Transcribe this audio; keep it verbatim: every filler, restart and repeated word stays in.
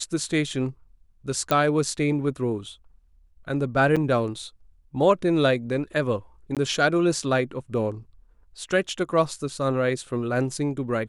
the station, the sky was stained with rose, and the barren downs, more tin-like than ever, in the shadowless light of dawn, stretched across the sunrise from Lancing to Brighton.